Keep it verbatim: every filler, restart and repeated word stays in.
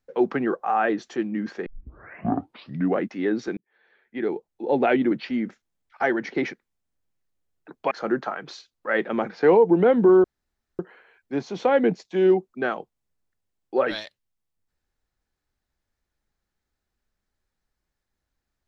open your eyes to new things, new ideas, and, you know, allow you to achieve higher education. But a hundred times, right? I'm not gonna say, oh, remember this assignment's due. No, like. Right.